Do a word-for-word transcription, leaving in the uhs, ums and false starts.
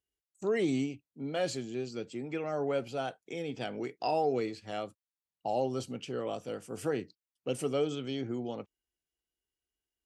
free messages that you can get on our website anytime. We always have all this material out there for free. But for those of you who want to